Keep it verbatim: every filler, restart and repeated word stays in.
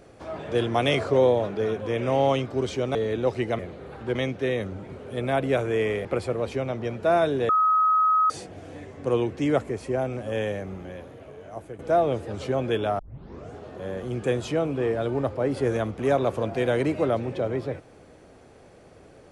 Del manejo, de, de no incursionar, eh, lógicamente, en áreas de preservación ambiental, eh, productivas que se han eh, afectado en función de la eh, intención de algunos países de ampliar la frontera agrícola, muchas veces